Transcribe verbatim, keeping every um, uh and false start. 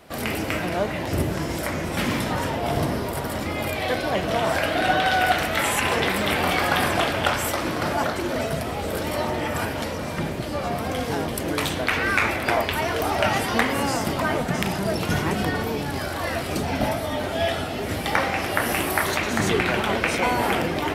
Okay. That's what I thought.